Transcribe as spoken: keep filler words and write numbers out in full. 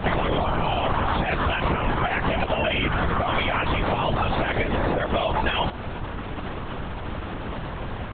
Back into the lead. Tobiashi falls a second. They're both now